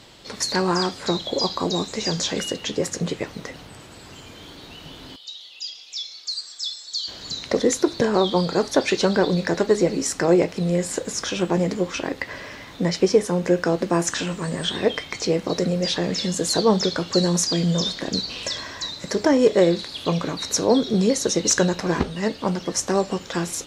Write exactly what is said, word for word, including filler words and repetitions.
Powstała w roku około tysiąc sześćset trzydziestym dziewiątym. Turystów do Wągrowca przyciąga unikatowe zjawisko, jakim jest skrzyżowanie dwóch rzek. Na świecie są tylko dwa skrzyżowania rzek, gdzie wody nie mieszają się ze sobą, tylko płyną swoim nurtem. Tutaj w Wągrowcu nie jest to zjawisko naturalne, ono powstało podczas